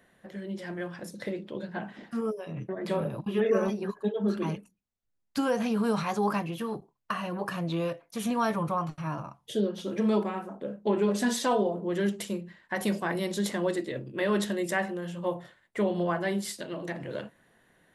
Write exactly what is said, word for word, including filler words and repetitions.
就是你还没有孩子，可以多跟他对开玩笑，对，我觉没有人得以后真的会不一样。孩子，对，他以后有孩子，我感觉就，哎，我感觉就是另外一种状态了。是的，是的，就没有办法。对，我就像像我，我就是挺还挺怀念之前我姐姐没有成立家庭的时候，就我们玩在一起的那种感觉的。